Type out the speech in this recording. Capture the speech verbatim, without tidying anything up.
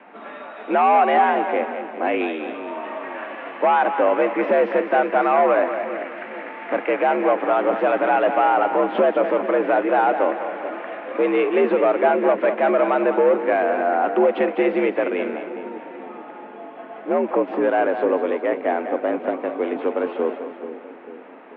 No, neanche. Mai. Quarto, ventisei settantanove. Perché Gangloff nella corsia laterale fa la consueta sorpresa di lato. Quindi Lisogor, Gangloff e Cameron Mandeburg a due centesimi Terrin. Non considerare solo quelli che è accanto, pensa anche a quelli sopra e sotto.